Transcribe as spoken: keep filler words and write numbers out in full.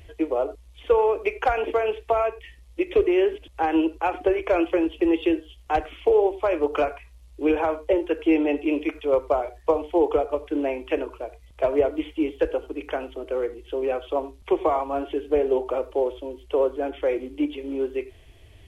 festival. So the conference part, the two days, and after the conference finishes at four, five o'clock, we'll have entertainment in Victoria Park from four o'clock up to nine, ten o'clock. And we have the stage set up for the concert already. So we have some performances by local persons, Thursday and Friday, D J music.